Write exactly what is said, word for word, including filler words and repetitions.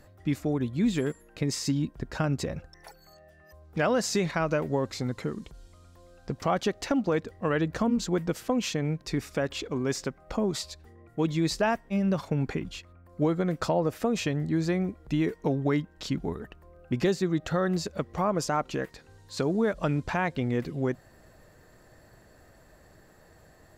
before the user can see the content. Now let's see how that works in the code. The project template already comes with the function to fetch a list of posts. We'll use that in the homepage. We're going to call the function using the await keyword because it returns a promise object, so we're unpacking it with